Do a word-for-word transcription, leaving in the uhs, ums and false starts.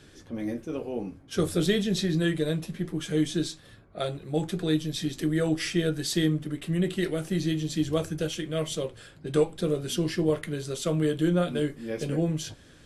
It's coming into the home. So if there's agencies now getting into people's houses and multiple agencies, do we all share the same, do we communicate with these agencies, with the district nurse or the doctor or the social worker? Is there some way of doing that now yes, in we, homes?